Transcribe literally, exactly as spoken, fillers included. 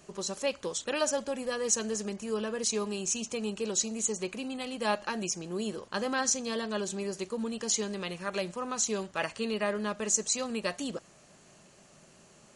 grupos afectos, pero las autoridades han desmentido la versión e insisten en que los índices de criminalidad han disminuido. Además, señalan a los medios de comunicación de manejar la información para generar una percepción negativa.